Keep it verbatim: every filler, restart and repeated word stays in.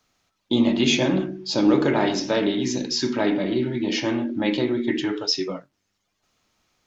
In addition, some localized valleys supplied by irrigation make agriculture possible.